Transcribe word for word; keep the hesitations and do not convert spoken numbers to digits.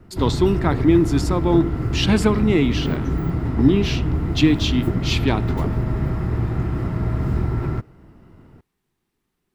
w stosunkach między sobą przezorniejsze niż dzieci światła.